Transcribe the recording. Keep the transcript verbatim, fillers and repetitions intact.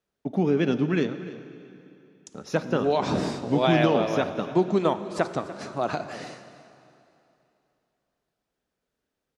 Beaucoup rêvaient d'un doublé. Hein. Certains. Wow. Beaucoup ouais, non, ouais, ouais. certains. Beaucoup non, certains. Voilà.